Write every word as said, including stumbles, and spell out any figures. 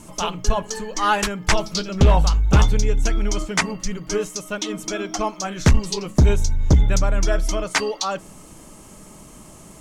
Vom Topf zu einem Topf mit nem Loch. Dein Turnier zeigt mir nur, was für ein Group wie du bist, dass dann ins Battle kommt, meine Schuhsohle frisst. Denn bei deinen Raps war das so alt.